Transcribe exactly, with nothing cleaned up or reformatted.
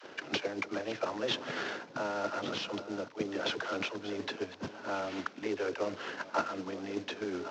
concern to many families, uh, and it's something that we as a council need to um, lead out on, and we need to